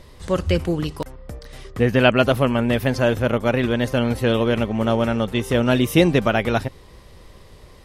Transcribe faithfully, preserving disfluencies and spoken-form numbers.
transporte público. Desde la plataforma en defensa del ferrocarril ven este anuncio del gobierno como una buena noticia, un aliciente para que la gente